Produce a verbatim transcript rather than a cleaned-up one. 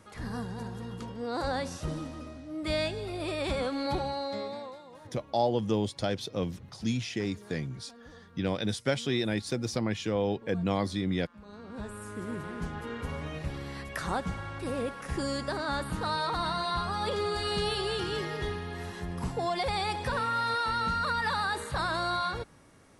To all of those types of cliche things, you know, and especially, and I said this on my show ad nauseum yet.